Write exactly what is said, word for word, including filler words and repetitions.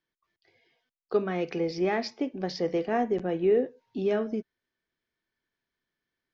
Com a eclesiàstic va ser degà de Bayeux i auditor.